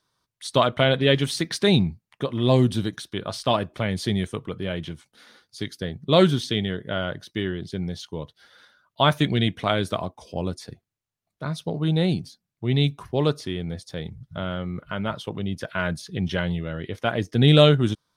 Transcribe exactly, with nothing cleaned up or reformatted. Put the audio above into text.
started playing at the age of sixteen. Got loads of experience. I started playing senior football at the age of sixteen. Loads of senior uh, experience in this squad. I think we need players that are quality. That's what we need. We need quality in this team. Um, and that's what we need to add in January. If that is Danilo, who's